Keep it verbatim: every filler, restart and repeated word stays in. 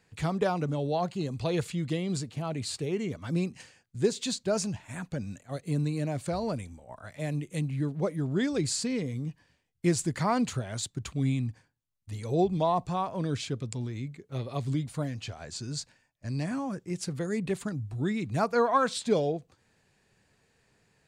come down to Milwaukee and play a few games at County Stadium. I mean, this just doesn't happen in the N F L anymore. And and you're what you're really seeing is the contrast between the old Ma-Pa ownership of the league, of, of league franchises, and now it's a very different breed. Now, there are still